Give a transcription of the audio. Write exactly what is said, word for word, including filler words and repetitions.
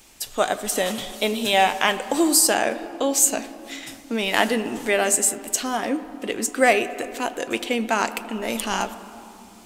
to put everything in here. And also, also, I mean, I didn't realise this at the time, but it was great, the fact that we came back and they have